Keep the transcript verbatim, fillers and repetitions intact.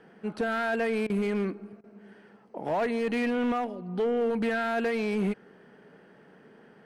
أنعمت عليهم غير المغضوب عليهم